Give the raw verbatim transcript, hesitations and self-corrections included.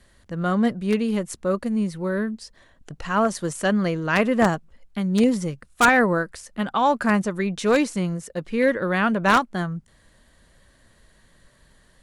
The moment Beauty had spoken these words, the palace was suddenly lighted up, and music, fireworks, and all kinds of rejoicings appeared around about them.